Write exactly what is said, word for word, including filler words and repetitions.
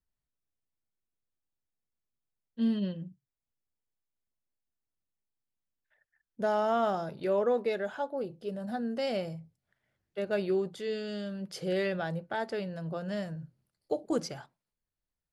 음. 나 여러 개를 하고 있기는 한데, 내가 요즘 제일 많이 빠져 있는 거는 꽃꽂이야.